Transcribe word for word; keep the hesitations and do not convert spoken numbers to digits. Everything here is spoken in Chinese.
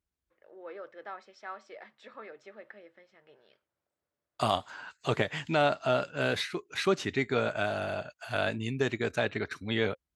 我有得到一些消息，之后有机会可以分享给您。啊 ，OK， 那呃呃说说起这个呃呃您的这个在这个从业